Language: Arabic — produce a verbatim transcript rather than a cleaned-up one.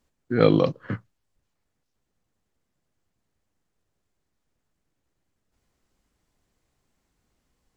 يلا.